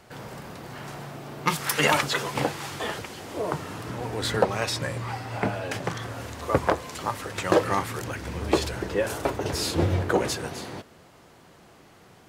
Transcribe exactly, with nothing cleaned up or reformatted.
Yeah, let's go. What was her last name? Uh, Crawford. Crawford, Joan Crawford, like the movie star. Yeah. That's a coincidence.